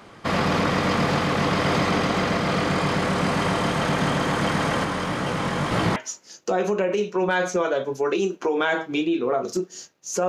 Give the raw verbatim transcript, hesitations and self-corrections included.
तो iPhone thirteen pro max के बाद iPhone fourteen pro max mini load आलो सब